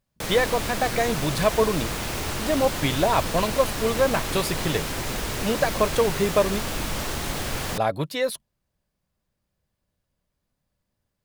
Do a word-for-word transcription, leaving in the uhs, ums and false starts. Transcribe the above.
ଦିଆ କଥାଟା କାହିଁ ବୁଝା ପଡ଼ୁନି ଯେ ମୋ ପିଲା ଆପଣଙ୍କ ସ୍କୁଲରେ ନାଚ ଶିଖିଲେ ମୁଁ ତା ଖର୍ଚ୍ଚ ଉଠେଇ ପାରୁନି। ଲାଗୁଚି ଏ